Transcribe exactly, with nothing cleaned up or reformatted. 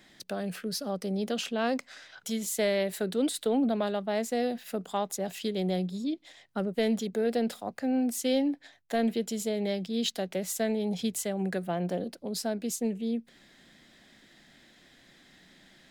beeinflusst auch den Niederschlag. Diese Verdunstung normalerweise verbraucht sehr viel Energie, aber wenn die Böden trocken sind, dann wird diese Energie stattdessen in Hitze umgewandelt. Und so ein bisschen wie